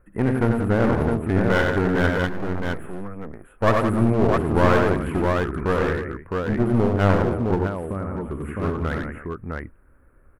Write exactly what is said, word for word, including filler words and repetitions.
Inoffensive animals came back to their natural, natural enemies. Foxes and wolves ride and ride prey. Dismal howls for the silence of the short night. Short night.